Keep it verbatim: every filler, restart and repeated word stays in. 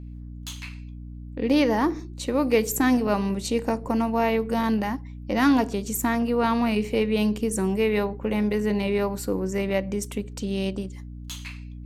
Lira kibuga ekisangibwa mu bukiikakkono bwa Uganda era nga kye kisangibwamu ebifo eby'enkizo ng'ebyobukulembeze n'ebyobusuubuzi ebya disitulikiti y'e Lira.